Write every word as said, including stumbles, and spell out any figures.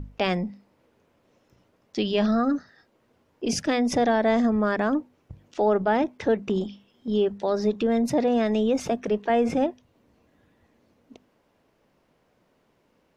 Ten. तो यहाँ इसका आंसर आ रहा है हमारा फोर बाय थर्टी। ये पॉजिटिव आंसर है, यानी ये सेक्रीफाइस है।